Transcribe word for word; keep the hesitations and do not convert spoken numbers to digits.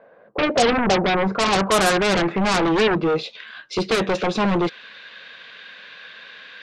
Peeter Lindberg, mis kahel korral veerandfinaali jõudis, siis töötas tal samuti